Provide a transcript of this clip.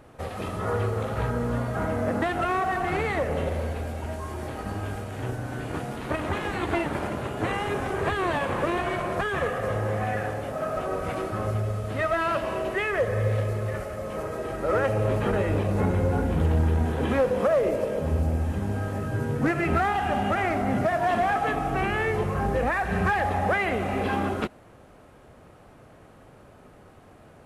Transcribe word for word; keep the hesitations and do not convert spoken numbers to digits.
And then right in the end, the game is ten times playing third. Give our spirit the rest of the praise. And we'll praise. We'll be glad to praise. He said that everything that has breath, praise.